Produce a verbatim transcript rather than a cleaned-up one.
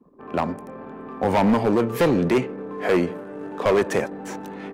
land. Og vannet holder veldig høy kvalitet.